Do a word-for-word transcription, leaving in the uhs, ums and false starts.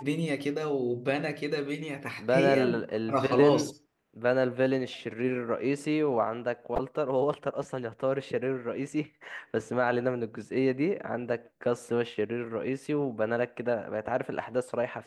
بِنية كده وبنى كده بِنية بنى تحتية. ال- أنا الفيلن خلاص. بنى الفيلن الشرير الرئيسي، وعندك والتر، وهو والتر اصلا يعتبر الشرير الرئيسي. بس ما علينا من الجزئية دي. عندك كاس هو الشرير الرئيسي، وبنى لك كده بقيت عارف الاحداث رايحة